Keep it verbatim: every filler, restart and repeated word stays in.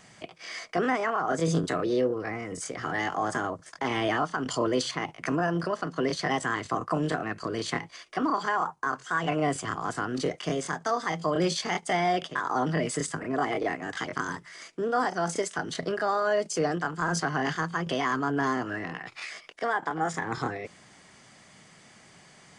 咁咧，因為我之前做醫護嗰陣時候咧，我就誒、呃、有一份 police check，咁咧嗰份 police check 咧就係 for 工作嘅 police check。咁我喺度 apply 緊嘅時候，我就諗住其實都係 police check 啫。其實我諗佢哋 system 應該都係一樣嘅睇法，咁都係個 system 出，應該照樣等翻上去，慳翻幾廿蚊啦咁樣樣。咁啊等咗上去。